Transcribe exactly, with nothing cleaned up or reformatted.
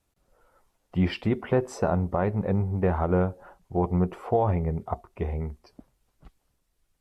Die Stehplätze an beiden Enden der Halle wurden mit Vorhängen abgehängt.